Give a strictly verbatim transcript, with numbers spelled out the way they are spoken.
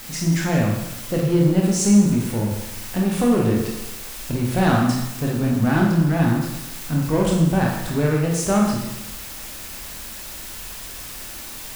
a hissing trail that he had never seen before, and he followed it, but he found that it went round and round and brought him back to where he had started.